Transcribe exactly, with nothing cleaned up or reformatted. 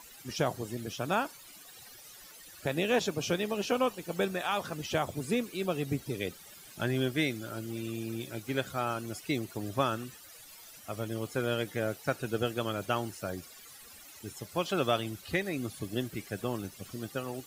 חמישה אחוזים בשנה. כנראה שבשנים הראשונות נקבל מעל חמישה אחוזים אם הריבית תרד. אני מבין, אני אגיד לך, אני מסכים כמובן, אבל אני רוצה לרגע קצת לדבר גם על הדאונסייד. בסופו של דבר, אם כן היינו סוגרים פיקדון לטווחים יותר ארוכים,